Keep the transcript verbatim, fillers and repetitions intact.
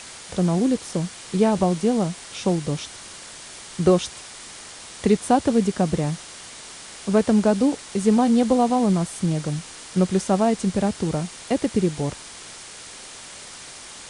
Утро на улицу, я обалдела, шел дождь. Дождь. тридцатого декабря. В этом году зима не баловала нас снегом, но плюсовая температура – это перебор.